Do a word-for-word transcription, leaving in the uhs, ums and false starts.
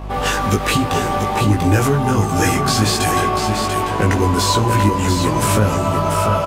The people would never know they existed. And when the Soviet Union fell,